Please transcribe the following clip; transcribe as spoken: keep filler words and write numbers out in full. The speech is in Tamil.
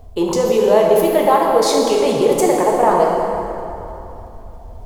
இன்டர்வியூல டிஃபிகல்ட்டான கொஸ்டின் கேட்டு எரிச்சலை கிளப்புறாங்க.